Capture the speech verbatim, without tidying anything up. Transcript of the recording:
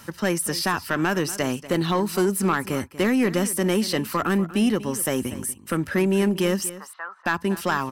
Place to shop for Mother's Day, then Whole Foods Market. They're your destination for unbeatable savings. From premium gifts, shopping flowers.